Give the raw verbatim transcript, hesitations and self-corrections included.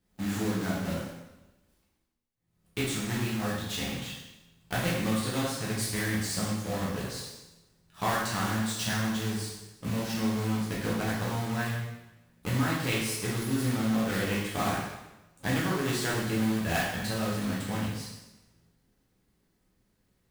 before it got better. It's really hard to change. I think most of us have experienced some form of this. Hard times, challenges, emotional wounds that go back a long way. In my case, it was losing my mother at age five. I never really started dealing with that until I was in my twenties.